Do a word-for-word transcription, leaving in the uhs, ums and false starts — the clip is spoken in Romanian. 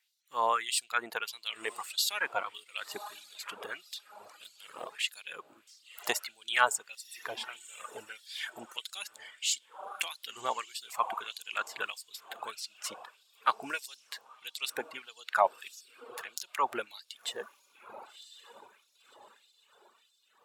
E și un caz interesant al unei profesoare care a avut relație cu un student și care testimoniază, ca să zic așa, în, în podcast și toată lumea vorbește de faptul că toate relațiile au fost consimțite. Acum le văd, retrospectiv le văd ca extrem de problematice